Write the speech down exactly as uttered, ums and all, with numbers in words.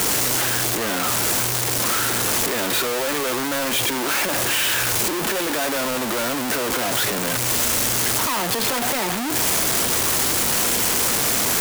Yeah. Yeah, so anyway, we managed to we pinned the guy down on the ground until the cops came in. Oh, just like that, huh?